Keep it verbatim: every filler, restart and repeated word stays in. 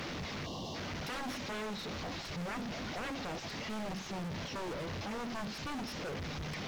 Downstairs of Snap, all dust came seen through a elegant telescope.